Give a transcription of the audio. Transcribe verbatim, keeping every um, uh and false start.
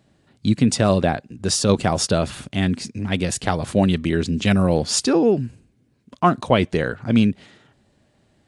you can tell that the SoCal stuff and I guess California beers in general still aren't quite there. I mean,